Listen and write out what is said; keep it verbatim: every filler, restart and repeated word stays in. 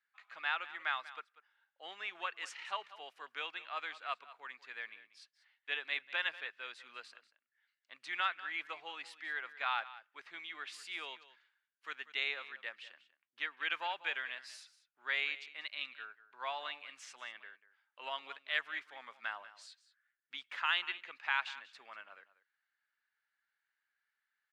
come out of your mouths, but only what is helpful for building others up according to their needs, that it may benefit those who listen. And do not grieve the Holy Spirit of God, with whom you were sealed for the day of redemption. Get rid of all bitterness, rage, and anger, brawling and slander, along with every form of malice. Be kind and compassionate to one another,